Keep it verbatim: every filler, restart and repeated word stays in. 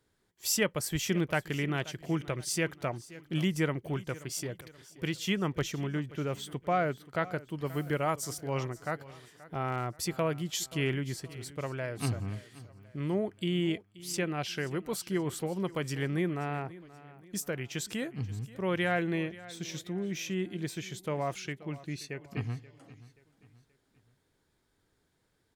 Все посвящены так или иначе культам, сектам, лидерам культов и сект, причинам, почему люди туда вступают, как оттуда выбираться сложно, как а, психологически люди с этим справляются. Uh-huh. Ну и все наши выпуски условно поделены на исторические, uh-huh. про реальные существующие или существовавшие культы и секты. Uh-huh.